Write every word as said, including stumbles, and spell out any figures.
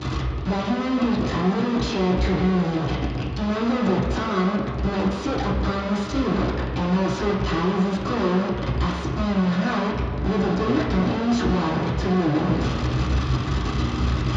The hand with a little chair to read. Remember that Tom might sit upon his table and also ties his gold a span high with a door an inch wide to read.